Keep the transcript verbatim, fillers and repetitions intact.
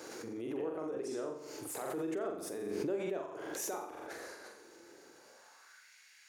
You need to work on this, you know? It's time for the drums. And no, you don't. Stop.